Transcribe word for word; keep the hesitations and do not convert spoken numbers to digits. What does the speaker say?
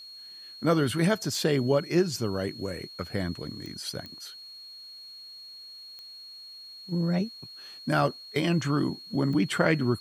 In other words, we have to say what is the right way of handling these things. Right. Now, Andrew, when we tried to